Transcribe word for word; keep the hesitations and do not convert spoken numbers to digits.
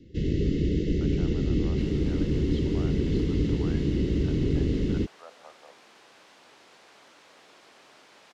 The German and Russian delegates quietly slipped away and entered the rest of them.